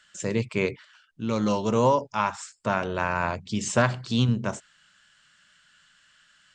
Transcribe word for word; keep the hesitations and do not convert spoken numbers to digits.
series que lo logró hasta la quizás quinta